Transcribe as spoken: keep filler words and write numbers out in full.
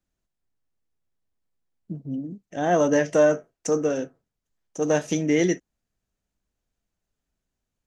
Uhum. Ah, ela deve estar toda, toda afim dele.